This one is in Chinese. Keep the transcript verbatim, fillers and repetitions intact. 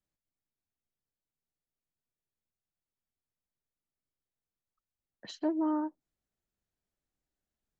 是吗？